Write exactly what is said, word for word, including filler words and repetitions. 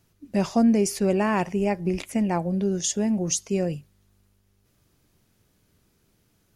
Bejon deizuela ardiak biltzen lagundu duzuen guztioi.